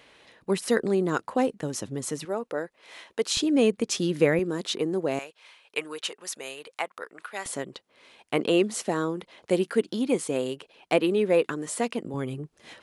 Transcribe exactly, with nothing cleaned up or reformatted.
were certainly not quite those of Missus Roper, but she made the tea very much in the way in which it was made at Burton Crescent, and Ames found that he could eat his egg, at any rate on the second morning,